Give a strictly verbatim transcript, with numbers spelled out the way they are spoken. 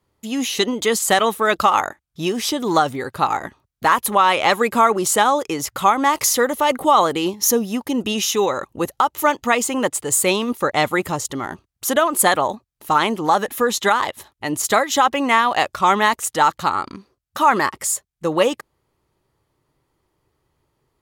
You shouldn't just settle for a car. You should love your car. That's why every car we sell is CarMax certified quality, so you can be sure with upfront pricing that's the same for every customer. So don't settle. Find love at first drive and start shopping now at CarMax dot com. CarMax, the way...